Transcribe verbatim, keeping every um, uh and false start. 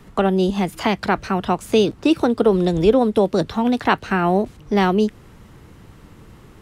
กรณีแฮชแท็กคลับเฮาท็อกซิกที่คนกลุ่มหนึ่งได้รวมตัวเปิดห้องในคลับเฮาแล้วมี